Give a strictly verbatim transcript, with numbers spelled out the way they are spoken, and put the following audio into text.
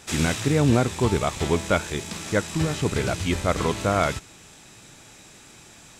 máquina crea un arco de bajo voltaje que actúa sobre la pieza rota.